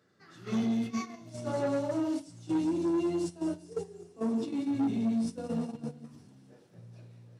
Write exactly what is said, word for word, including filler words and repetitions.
Jesus, Jesus, oh Jesus.